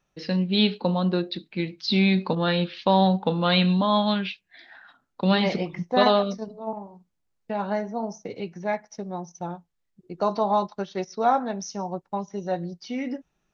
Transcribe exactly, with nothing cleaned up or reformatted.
personnes vivent, comment d'autres cultures, comment ils font, comment ils mangent, comment ils se Mais comportent. exactement, tu as raison, c'est exactement ça. Et quand on rentre chez soi, même si on reprend ses habitudes,